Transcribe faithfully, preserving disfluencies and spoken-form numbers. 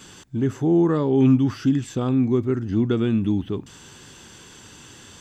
le fora ond'uscì il sangue per Giuda venduto.